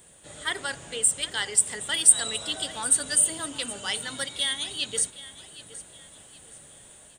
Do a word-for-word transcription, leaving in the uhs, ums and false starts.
her work place पे कार्यस्थल पर इस कमेटी के कौन सदस्य हैं, उनके मोबाइल नंबर क्या है, ये डिस्प्ले